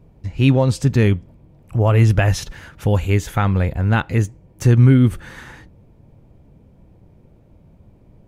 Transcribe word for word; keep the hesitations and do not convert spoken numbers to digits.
He wants to do what is best for his family, and that is to move